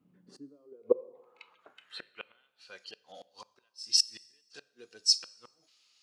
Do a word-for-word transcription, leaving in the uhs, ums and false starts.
C'est vers le bas, simplement. Fait qu'on remplace ici les vitres, le petit panneau.